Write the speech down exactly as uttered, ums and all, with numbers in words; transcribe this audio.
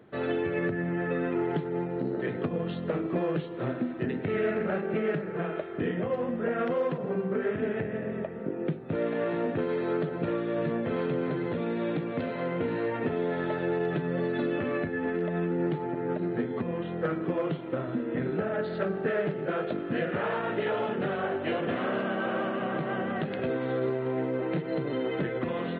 De costa a costa, de tierra a tierra, de hombre a hombre. De costa a costa, en las antenas de Radio Nacional. De costa